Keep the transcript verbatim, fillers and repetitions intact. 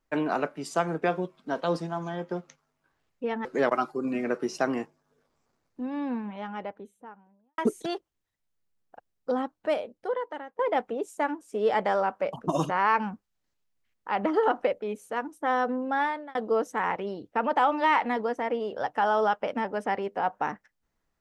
yang ada pisang, tapi aku nggak tahu sih namanya tuh. Yang yang warna kuning ada pisang ya. Hmm, yang ada pisangnya sih. Lape itu rata-rata ada pisang sih, ada lape pisang. Ada lape pisang sama nagosari. Kamu tahu nggak nagosari? Kalau lape nagosari itu apa?